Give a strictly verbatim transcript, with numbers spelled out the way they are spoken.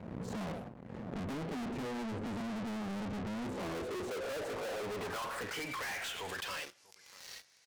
So, the built-in material is designed to be able to be used. It's a, it's a, we develop fatigue cracks over time.